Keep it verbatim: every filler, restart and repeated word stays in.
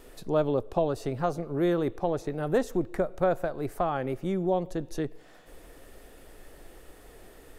level of polishing, hasn't really polished it. Now this would cut perfectly fine if you wanted to